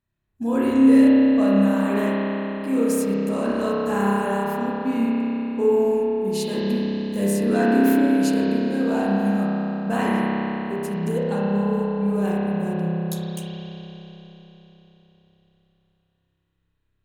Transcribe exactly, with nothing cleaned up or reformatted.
Mórí lé ọ̀nà rẹ kí o sì tọ̀ ọ́ lọ tààrà fún bí ogún ìṣẹ́jú. Tẹ̀síwájú fún ìṣẹ́jú mẹ́wàá mìíràn. Báyìí o ti dé Agbowo U I Ìbàdàn.